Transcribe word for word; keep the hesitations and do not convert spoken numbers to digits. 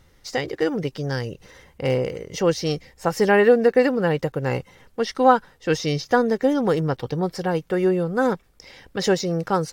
したいんだけどもできない、えー、昇進させられるんだけれどもなりたくない、もしくは昇進したんだけれども今とても辛いというような、まあ、昇進に関す